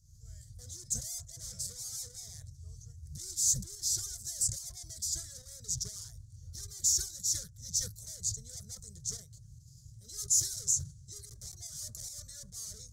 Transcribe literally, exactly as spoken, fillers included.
And you talk in a dry land. Be, be sure of this. God will make sure your land is dry. He'll make sure that you're, that you're quenched and you have nothing to drink. And you choose. You can put more alcohol into your body.